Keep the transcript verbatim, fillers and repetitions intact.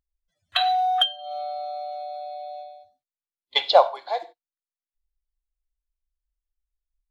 Kính chào quý khách.